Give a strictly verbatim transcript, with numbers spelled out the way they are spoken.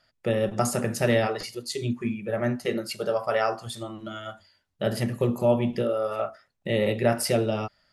Per- basta pensare alle situazioni in cui veramente non si poteva fare altro se non, eh, ad esempio col Covid, eh, eh, grazie alla